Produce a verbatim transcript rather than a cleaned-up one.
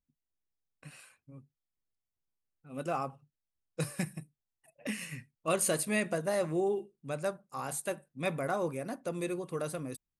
मतलब आप और सच में पता है वो, मतलब आज तक मैं बड़ा हो गया ना, तब मेरे को थोड़ा सा महसूस